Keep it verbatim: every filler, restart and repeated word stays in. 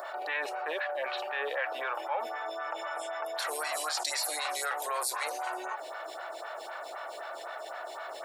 Stay safe and stay at your home. Throw use tissue in your clothes bin.